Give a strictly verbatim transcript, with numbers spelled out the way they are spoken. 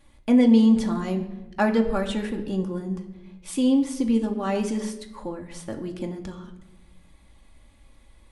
In the meantime, our departure from England seems to be the wisest course that we can adopt.